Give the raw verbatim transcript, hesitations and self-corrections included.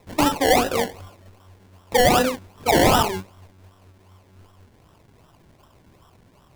Calculator. Going, go on.